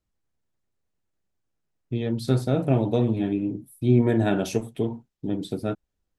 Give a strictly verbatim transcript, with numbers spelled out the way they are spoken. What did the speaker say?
هي مسلسلات رمضان يعني في منها أنا شفته من مسلسلات